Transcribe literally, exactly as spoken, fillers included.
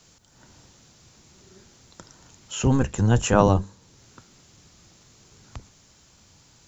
сумерки начало